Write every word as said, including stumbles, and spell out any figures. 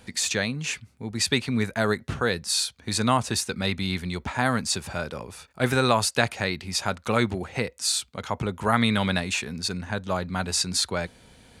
Exchange. We'll be speaking with Eric Prydz, who's an artist that maybe even your parents have heard of. Over the last decade, he's had global hits, a couple of Grammy nominations, and headlined Madison Square